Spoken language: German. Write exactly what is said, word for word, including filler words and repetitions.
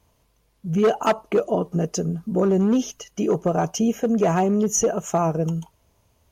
Wir Abgeordneten wollen nicht die operativen Geheimnisse erfahren.